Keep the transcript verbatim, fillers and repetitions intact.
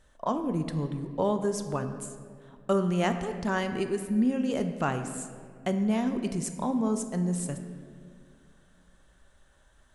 Already told you all this once. Only at that time it was merely advice, and now it is almost a necessity.